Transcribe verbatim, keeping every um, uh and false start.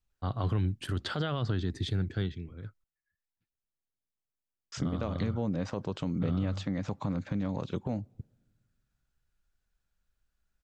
아, 아, 그럼 주로 찾아가서 이제 드시는 편이신 거예요? 습니다. 아, 일본에서도 좀 아, 매니아층에 속하는 편이어가지고